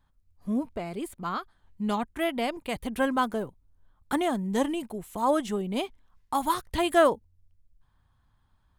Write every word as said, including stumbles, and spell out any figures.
હું પેરિસમાં Notre Dame કેથેડ્રલમાં ગયો અને અંદરની ગુફાઓ જોઈને અવાક થઈ ગયો.